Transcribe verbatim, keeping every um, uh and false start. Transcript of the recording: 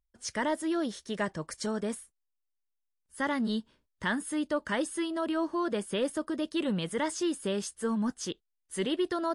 力強い引きが特徴です。さらに、淡水と海水の両方で生息できる珍しい性質を持ち、釣り人の